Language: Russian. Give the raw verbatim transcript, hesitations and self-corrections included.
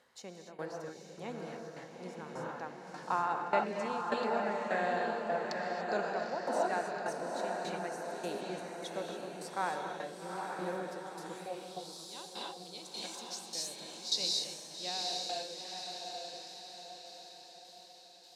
Получение удовольствия от меня нет, не знаю, там. А для людей, которых, э, которых работа связана с получением новостей и что-то пропускают, и у них формируется чувство фома, у меня есть практическое решение. Я